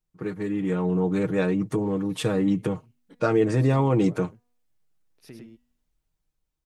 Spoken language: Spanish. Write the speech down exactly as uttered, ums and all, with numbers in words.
Preferiría uno guerreadito, uno luchadito. También sería bonito. Sí.